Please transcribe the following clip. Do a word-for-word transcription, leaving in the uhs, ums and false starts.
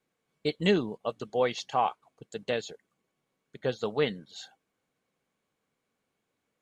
It knew of the boy's talk with the desert because the winds.